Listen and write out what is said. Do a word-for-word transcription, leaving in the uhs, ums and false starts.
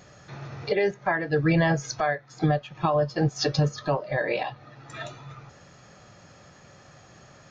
It is part of the Reno-Sparks Metropolitan Statistical Area.